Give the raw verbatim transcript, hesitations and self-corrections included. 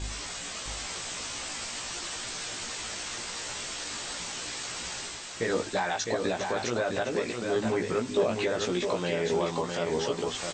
Pero a las cuatro de la tarde no es muy pronto. ¿A qué hora soléis comer o almorzar vosotros?